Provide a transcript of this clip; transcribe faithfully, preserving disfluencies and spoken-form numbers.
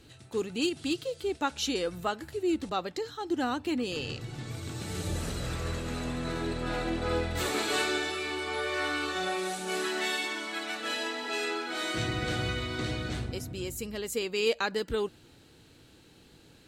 කුර්දි P කේ කේ පක්ෂයේ වගකිවිය යුතු බවට හඳුනාගැනේ. එස් බී එස් සිංහල සේවයේ අද ප්‍රවෘත්ති